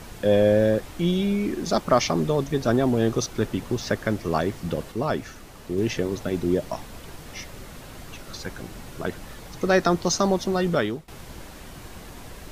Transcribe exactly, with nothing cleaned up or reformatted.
I zapraszam do odwiedzania mojego sklepiku second life dot life, który się znajduje... O, Second Life. Sprzedaję tam to samo co na eBayu.